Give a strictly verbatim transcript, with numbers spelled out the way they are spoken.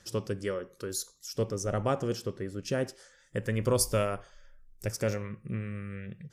что-то делать, то есть что-то зарабатывать, что-то изучать. Это не просто, так скажем,